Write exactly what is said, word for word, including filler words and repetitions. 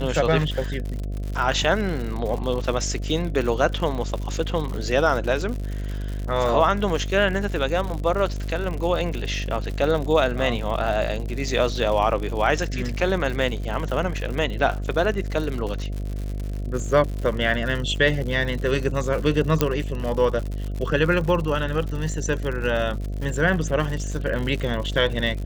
مش راضيين مش لطيف دي عشان متمسكين بلغتهم وثقافتهم زياده عن اللازم. اه هو عنده مشكله ان انت تبقى جاي من بره وتتكلم جوه انجلش او تتكلم جوه الماني، هو آه انجليزي قصدي او عربي، هو عايزك تيجي تتكلم الماني. يا عم طب انا مش الماني، لا في بلدي اتكلم لغتي. بالظبط. طب يعني انا مش فاهم يعني انت وجهة نظر وجهة نظر ايه في الموضوع ده. وخلي بالك برضو انا انا برضو نفسي اسافر من زمان بصراحه، نفسي اسافر امريكا يعني واشتغل هناك.